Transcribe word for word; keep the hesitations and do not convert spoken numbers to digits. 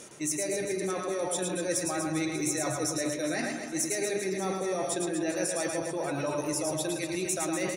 इसके अगले पेज में आपको ऑप्शन मिलेगा स्मार्ट वेक, इसे आपको सिलेक्ट करना है। इसके अगले पेज में आपको ऑप्शन मिल जाएगा स्वाइप अप टू अनलॉक। इस ऑप्शन के ठीक सामने